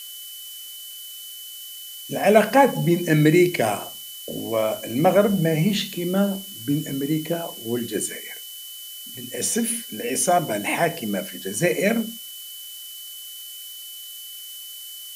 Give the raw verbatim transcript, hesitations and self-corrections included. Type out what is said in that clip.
العلاقات بين أمريكا والمغرب ماهيش كما بين أمريكا والجزائر. للأسف العصابة الحاكمة في الجزائر